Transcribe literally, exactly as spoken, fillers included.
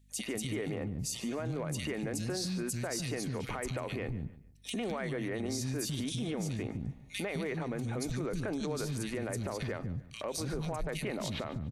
点界面，喜欢软件能真实在线所拍照片。另外一个原因是提议用性，内为他们腾出了更多的时间来照相，而不是花在电脑上。